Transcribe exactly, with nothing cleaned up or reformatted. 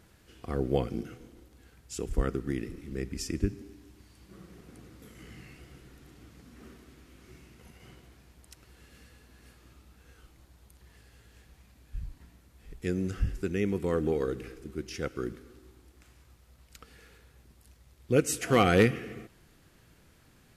are one. So far the reading. You may be seated. In the name of our Lord, the Good Shepherd, let's try